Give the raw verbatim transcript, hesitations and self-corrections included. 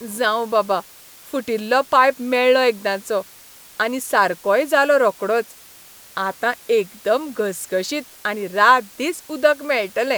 जावं बाबा, फुटिल्लो पायप मेळ्ळो एकदांचो, आनी सारकोय जालो रोकडोच. आतां एकदम घसघशीत आनी रातदीस उदक मेळटलें.